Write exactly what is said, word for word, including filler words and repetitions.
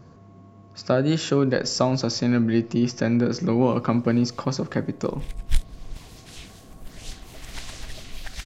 studies show that sound sustainability standards lower a company's cost of capital